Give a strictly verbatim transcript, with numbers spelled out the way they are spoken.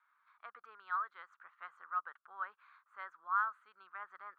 Epidemiologist Professor Robert Boy says while Sydney residents